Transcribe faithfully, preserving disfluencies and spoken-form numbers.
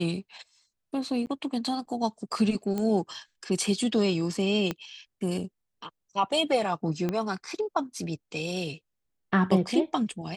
예. 그래서 이것도 괜찮을 것 같고 그리고 그 제주도에 요새 그 아 아베베라고 유명한 크림빵집이 있대. 너 아베베? 크림빵 좋아해?